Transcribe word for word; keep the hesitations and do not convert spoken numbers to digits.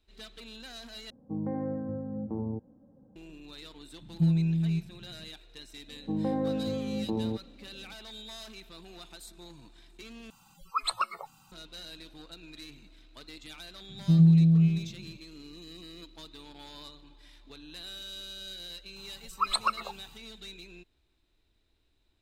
ويرزقه من حيث لا يحتسب ومن يتوكل على الله فهو حسبه إن بالغ أمره قد جعل الله لكل شيء قدرا واللائي يئسن من المحيض من